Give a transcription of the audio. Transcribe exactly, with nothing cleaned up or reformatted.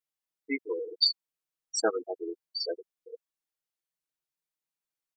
equals seven hundred seventy-four.